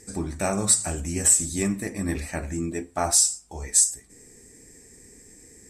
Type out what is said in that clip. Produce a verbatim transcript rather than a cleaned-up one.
sepultados al día siguiente en el Jardín de Paz Oeste.